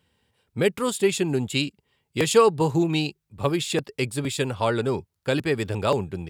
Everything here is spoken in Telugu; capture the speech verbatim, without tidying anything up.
మెట్రో స్టేషన్ నుంచి యశోభహూమి భవిష్యత్ ఎగ్జిబిషన్ హాళ్లను కలిపే విధంగా ఉంటుంది.